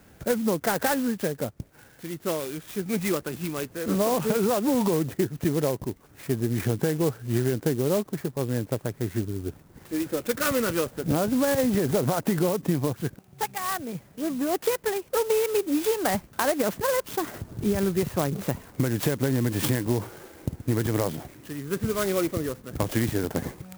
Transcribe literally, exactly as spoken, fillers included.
No, każdy czeka. Czyli co, już się znudziła ta zima i teraz... No, za długo w tym roku. siedemdziesiątego dziewiątego roku się pamięta takie zimy. Czyli co, czekamy na wiosnę? No będzie, za dwa tygodnie może. Czekamy, żeby było cieplej. Lubimy zimę, ale wiosna lepsza. I ja lubię słońce. Będzie cieplej, nie będzie śniegu, nie będzie mrozu. Czyli zdecydowanie woli pan wiosnę? Oczywiście, że tak.